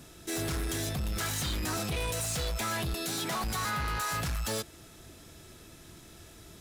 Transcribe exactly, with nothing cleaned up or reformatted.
街の天使がいいのか